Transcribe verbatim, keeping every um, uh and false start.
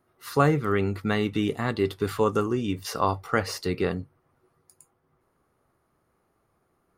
Flavoring may be added before the leaves are pressed again.